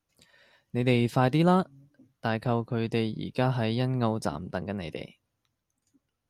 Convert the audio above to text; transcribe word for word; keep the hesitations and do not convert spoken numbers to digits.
你哋快啲啦!大舅佢哋而家喺欣澳站等緊你哋